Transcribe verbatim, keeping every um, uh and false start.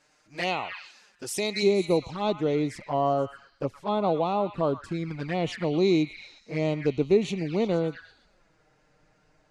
Now, the San Diego Padres are the final wild card team in the National League, and the division winner